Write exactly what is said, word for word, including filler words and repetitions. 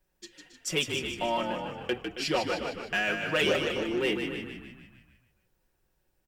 taking on a job, uh, Ray Lynn.